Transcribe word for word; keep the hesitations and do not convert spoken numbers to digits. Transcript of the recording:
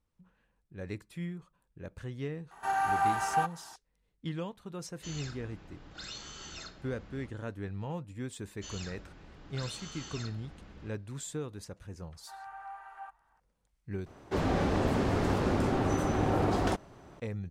la lecture, la prière, l'obéissance, il entre dans sa familiarité. Peu à peu et graduellement, Dieu se fait connaître et ensuite il communique la douceur de sa présence. Le « Aimes-tu »